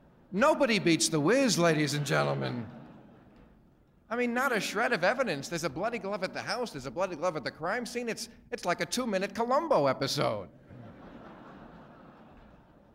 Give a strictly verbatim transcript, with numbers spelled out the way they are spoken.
Nobody beats The Wiz, ladies and gentlemen. I mean, not a shred of evidence. There's a bloody glove at the house, there's a bloody glove at the crime scene. It's, it's like a two-minute Columbo episode.